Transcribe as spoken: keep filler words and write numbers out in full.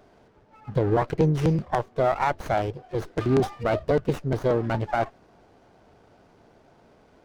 The rocket engine of the Abside is produced by Turkish missile manufacturer.